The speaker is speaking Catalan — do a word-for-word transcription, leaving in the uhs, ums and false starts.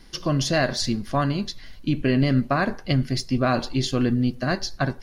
concerts simfònics i prenent part en festivals i solemnitats artístiques.